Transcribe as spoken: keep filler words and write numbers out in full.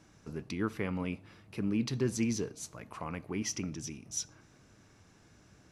The deer family can lead to diseases like chronic wasting disease.